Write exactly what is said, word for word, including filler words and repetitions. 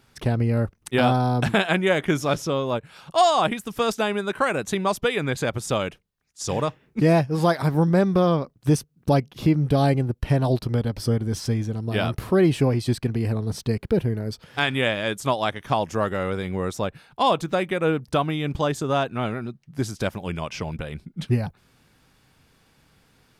cameo. Yeah. Um, and yeah, because I saw like, oh, he's the first name in the credits. He must be in this episode. Sorta. Yeah, it was like, I remember this, like him dying in the penultimate episode of this season. I'm like, yeah. I'm pretty sure he's just going to be a head on a stick, but who knows? And yeah, it's not like a Khal Drogo thing where it's like, oh, did they get a dummy in place of that? No, no, no this is definitely not Sean Bean. Yeah.